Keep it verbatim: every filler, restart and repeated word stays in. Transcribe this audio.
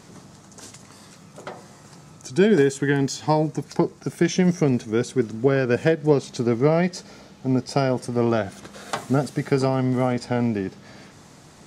To do this, we're going to hold the, put the fish in front of us with where the head was to the right and the tail to the left, and that's because I'm right-handed.